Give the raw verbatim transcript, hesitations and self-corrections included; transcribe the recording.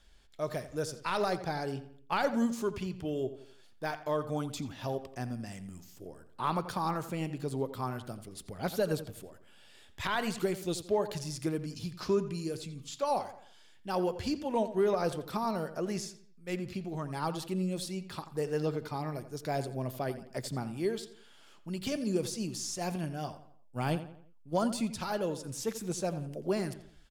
Okay, listen, I like Paddy. I root for people that are going to help M M A move forward. I'm a Conor fan because of what Conor's done for the sport. I've said this before. Paddy's great for the sport because he's going to be, he could be a huge star. Now, what people don't realize with Conor, at least maybe people who are now just getting U F C, they, they look at Conor like this guy hasn't won a fight in X amount of years. When he came to U F C, he was seven and oh, right? Won two titles and six of the seven wins.